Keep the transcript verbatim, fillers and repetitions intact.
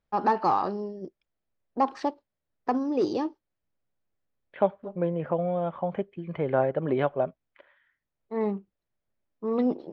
Ờ, Bà có đọc sách tâm lý á? Không, mình thì không không thích thể loại tâm lý học lắm. Ừ. Mình